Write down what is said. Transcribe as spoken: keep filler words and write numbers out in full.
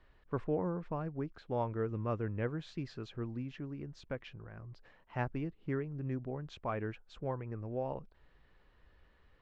For four or five weeks longer the mother never ceases her leisurely inspection rounds, happy at hearing the newborn spiders swarming in the wall.